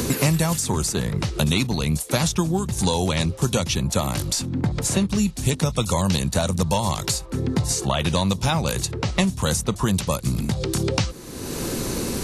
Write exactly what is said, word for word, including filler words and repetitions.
and outsourcing, enabling faster workflow and production times. Simply pick up a garment out of the box, slide it on the pallet, and press the print button.